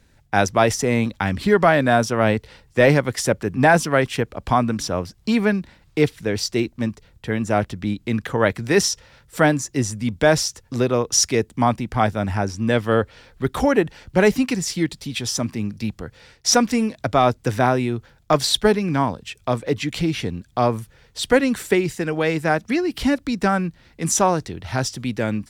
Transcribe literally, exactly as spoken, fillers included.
as by saying, I'm hereby a Nazirite, they have accepted Naziriteship upon themselves, even if their statement turns out to be incorrect. This, friends, is the best little skit Monty Python has never recorded, but I think it is here to teach us something deeper, something about the value of spreading knowledge, of education, of spreading faith in a way that really can't be done in solitude, has to be done